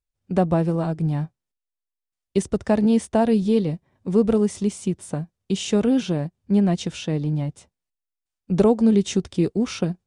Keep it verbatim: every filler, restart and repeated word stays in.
добавила огня. Из-под корней старой ели выбралась лисица, еще рыжая, не начавшая линять. Дрогнули чуткие уши,